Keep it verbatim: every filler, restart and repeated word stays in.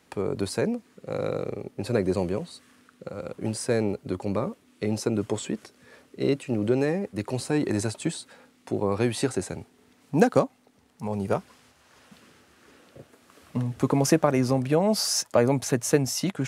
de scènes, euh, une scène avec des ambiances, euh, une scène de combat et une scène de poursuite. Et tu nous donnais des conseils et des astuces pour euh, réussir ces scènes. D'accord, bon, on y va. On peut commencer par les ambiances. Par exemple, cette scène-ci que